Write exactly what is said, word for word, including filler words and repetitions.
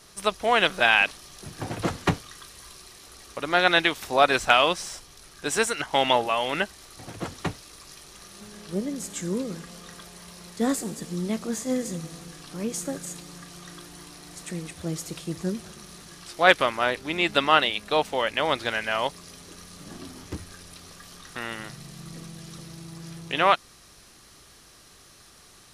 What's the point of that? What am I gonna do, flood his house? This isn't Home Alone. Women's jewelry. Dozens of necklaces and bracelets. Strange place to keep them. Swipe them. I, we need the money. Go for it. No one's gonna know. Hmm. You know what?